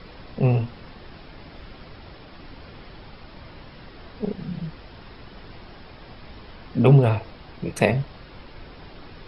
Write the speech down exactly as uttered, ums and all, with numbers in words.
Ừm. Đúng rồi, chính xác.